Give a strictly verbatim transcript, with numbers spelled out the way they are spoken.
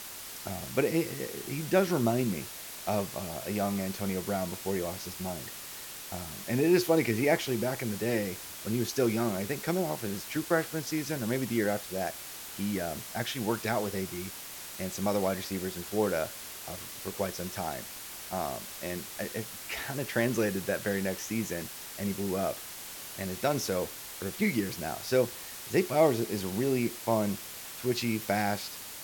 Uh, but it, it, he does remind me of uh, a young Antonio Brown before he lost his mind. Um, and it is funny because he actually, back in the day, when he was still young, I think coming off of his true freshman season, or maybe the year after that, he um, actually worked out with A B and some other wide receivers in Florida uh, for quite some time. Um, and it, it kind of translated that very next season, and he blew up. And has done so for a few years now. So Zay Flowers is a really fun, twitchy, fast,